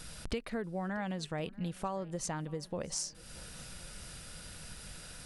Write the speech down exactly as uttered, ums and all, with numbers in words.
Dick heard Warner on his right, and he followed the sound of his voice.